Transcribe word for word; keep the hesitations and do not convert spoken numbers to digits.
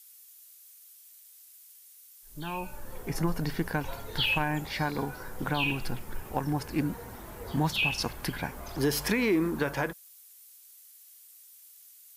Now it's not difficult to find shallow groundwater almost in most parts of Tigray. The stream that had